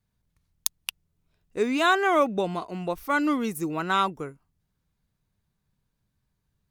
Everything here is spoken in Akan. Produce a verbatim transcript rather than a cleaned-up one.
Awia no robɔ ma mbɔfra no ridzi hɔn agor.